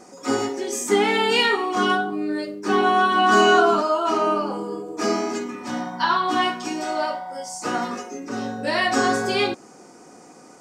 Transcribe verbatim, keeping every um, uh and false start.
Just say you wanna go. I'll wake you up with some red